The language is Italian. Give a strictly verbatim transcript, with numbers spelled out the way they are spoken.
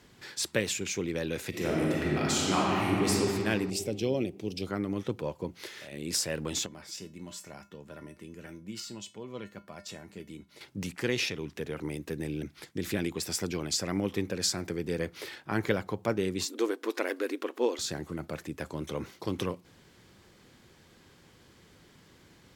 spesso il suo livello è effettivamente più basso. In questo finale di stagione, pur giocando molto poco, eh, il serbo insomma si è dimostrato veramente in grandissimo spolvero e capace anche di, di crescere ulteriormente nel, nel finale di questa stagione. Sarà molto interessante vedere anche la Coppa Davis, dove potrebbe riproporsi anche una partita contro, contro